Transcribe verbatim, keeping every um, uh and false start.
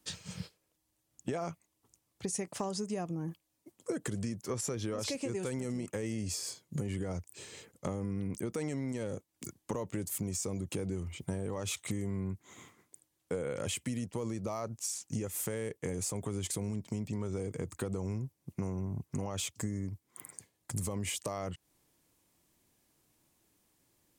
Yeah. Por isso é que falas do diabo, não é? Acredito, ou seja, eu Mas acho que, é que é eu tenho a minha. É isso, bem jogado. Um, eu tenho a minha própria definição do que é Deus, né? Eu acho que uh, a espiritualidade e a fé é, são coisas que são muito íntimas, é, é de cada um. Não, não acho que, que devamos estar